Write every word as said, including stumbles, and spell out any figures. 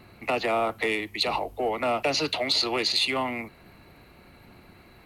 大家可以比较好过。那但是同时我也是希望